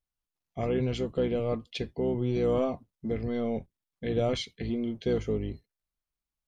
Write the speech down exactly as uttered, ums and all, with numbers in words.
Arrain azoka iragartzeko bideoa Bermeoeraz egin dute osorik.